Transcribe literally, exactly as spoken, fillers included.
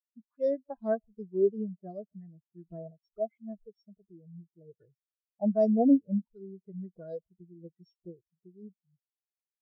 He cheered the heart of the worthy and zealous minister by an expression of his sympathy in his labours, and by many inquiries in regard to the religious state of the region.